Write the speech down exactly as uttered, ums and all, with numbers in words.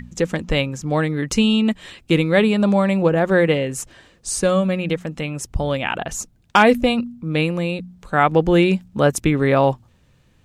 different things, morning routine, getting ready in the morning, whatever it is. So many different things pulling at us. I think mainly, probably, let's be real,